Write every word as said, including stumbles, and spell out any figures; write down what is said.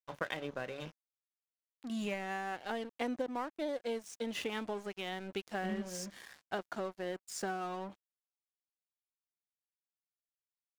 for anybody. Yeah, and, and the market is in shambles again because mm-hmm. of COVID, so